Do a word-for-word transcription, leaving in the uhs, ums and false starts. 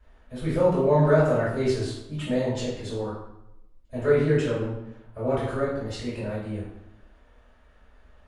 As we felt the warm breath on our faces, each man checked his oar. And right here, children, I want to correct a mistaken idea.